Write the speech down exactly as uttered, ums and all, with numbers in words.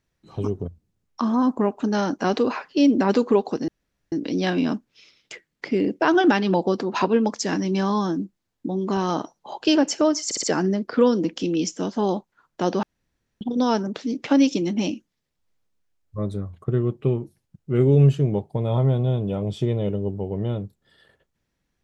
가지고요. 아, 그렇구나. 나도 하긴, 나도 그렇거든. 왜냐하면 그 빵을 많이 먹어도 밥을 먹지 않으면 뭔가 허기가 채워지지 않는 그런 느낌이 있어서 나도 선호하는 편- 편이기는 해. 맞아. 그리고 또 외국 음식 먹거나 하면은 양식이나 이런 거 먹으면